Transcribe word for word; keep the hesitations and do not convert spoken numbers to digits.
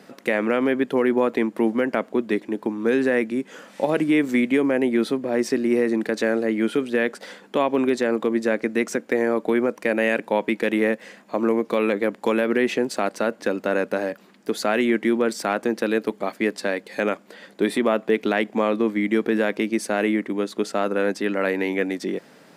Camera में भी थोड़ी बहुत इम्प्रूवमेंट आपको देखने को मिल जाएगी। और ये वीडियो मैंने यूसुफ भाई से ली है जिनका चैनल है यूसुफ जैक्स, तो आप उनके चैनल को भी जाके देख सकते हैं। और कोई मत कहना यार कॉपी करी है, हम लोगों का कोलैबोरेशन साथ साथ चलता रहता है, तो सारे यूट्यूबर्स साथ में चलें तो काफ़ी अच्छा है, है ना। तो इसी बात पे एक लाइक मार दो वीडियो पे जाके कि सारे यूट्यूबर्स को साथ रहना चाहिए, लड़ाई नहीं करनी चाहिए।